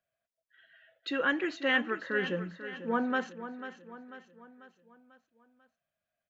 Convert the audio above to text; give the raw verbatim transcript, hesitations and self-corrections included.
To understand recursion, one must one must one must one must one must one must